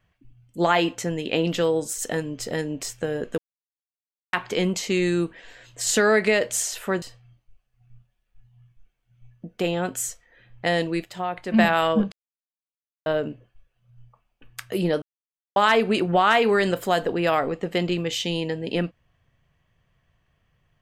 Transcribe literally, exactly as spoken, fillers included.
light and the angels and and the the tapped into surrogates for dance, and we've talked about mm-hmm. um, you know why we why we're in the flood that we are with the vending machine and the imp-